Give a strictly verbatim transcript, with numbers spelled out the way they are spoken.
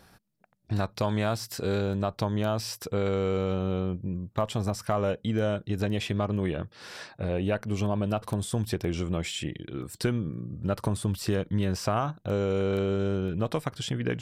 Natomiast, natomiast patrząc na skalę, ile jedzenia się marnuje, jak dużo mamy nadkonsumpcję tej żywności, w tym nadkonsumpcję mięsa, no to faktycznie widać,